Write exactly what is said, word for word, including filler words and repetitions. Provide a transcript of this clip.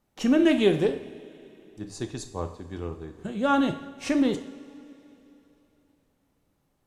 Kiminle girdi? yedi sekiz parti bir aradaydı. Yani şimdi